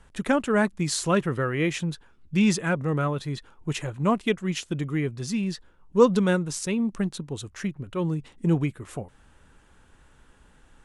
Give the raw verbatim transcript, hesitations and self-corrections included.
To counteract these slighter variations, these abnormalities, which have not yet reached the degree of disease, will demand the same principles of treatment, only in a weaker form.